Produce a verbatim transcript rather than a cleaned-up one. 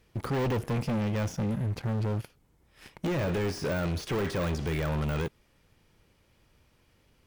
creative thinking, I guess, in, in terms of... Yeah, there's um, storytelling's a big element of it.